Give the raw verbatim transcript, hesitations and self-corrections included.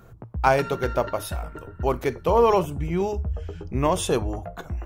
a esto que está pasando, porque todos los views no se buscan.